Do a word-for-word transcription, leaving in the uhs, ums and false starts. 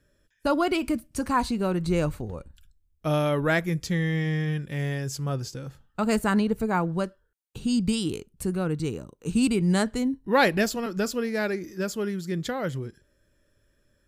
So what did Tekashi go to jail for? Uh, racketeering and some other stuff. Okay, so I need to figure out what he did to go to jail. He did nothing. Right. That's what. That's what he got. That's what he was getting charged with.